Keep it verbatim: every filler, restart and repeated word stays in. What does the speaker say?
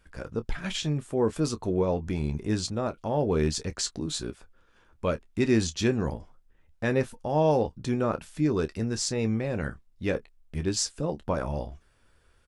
The passion for physical well-being is not always exclusive, but it is general, and if all do not feel it in the same manner, yet it is felt by all.